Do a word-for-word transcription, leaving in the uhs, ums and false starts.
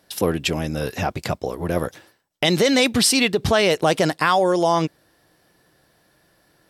Florida joined the happy couple or whatever. And then they proceeded to play it like an hour long.